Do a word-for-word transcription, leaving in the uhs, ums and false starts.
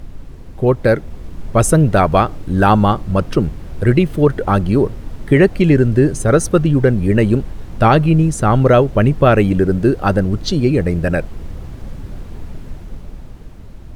Quarter, பசங் தாவா, லாமா மற்றும் ரிடிஃபோர்ட் ஆகியோர் கிழக்கிலிருந்து சரஸ்வதியுடன் இணையும் தாகினி சாம்ராவ் பனிப்பாறையிலிருந்து அதன் உச்சியை அடைந்தனர்.